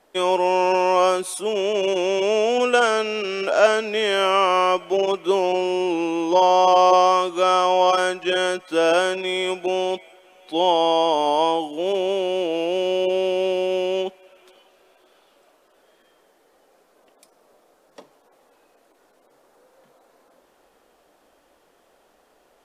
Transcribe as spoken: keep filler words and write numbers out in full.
رسولا أن اعبدوا الله واجتنبوا الطاغوت